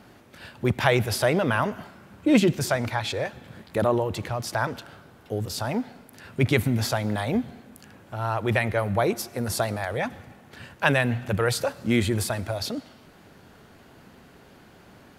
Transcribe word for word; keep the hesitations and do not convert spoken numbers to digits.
We pay the same amount, usually to the same cashier, get our loyalty card stamped, all the same. We give them the same name. Uh, we then go and wait in the same area. And then the barista, usually the same person,